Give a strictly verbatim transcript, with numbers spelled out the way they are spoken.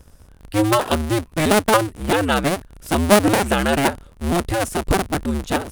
किंवा अगदी पेलेपॉन या नावे संबोधल्या जाणाऱ्या मोठ्या सफरपटूंच्या